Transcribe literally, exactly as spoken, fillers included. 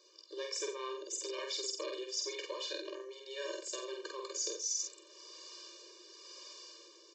Lexavan is the largest body of sweet water in Armenia and southern Caucasus.